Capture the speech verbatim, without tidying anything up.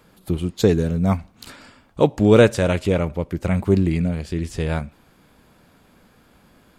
succedere, no? Oppure c'era chi era un po' più tranquillino che si diceva